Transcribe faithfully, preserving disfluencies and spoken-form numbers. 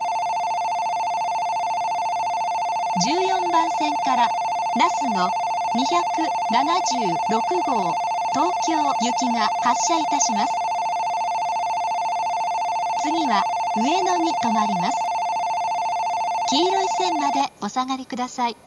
じゅうよんばん線から那須のにひゃくななじゅうろくごう東京行きが発車いたします。次は上野に停まります。黄色い線までお下がりください。